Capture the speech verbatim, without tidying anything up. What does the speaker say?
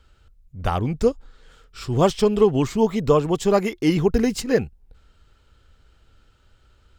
দারুণ তো! সুভাষচন্দ্র বসুও কি দশ বছর আগে এই হোটেলেই ছিলেন?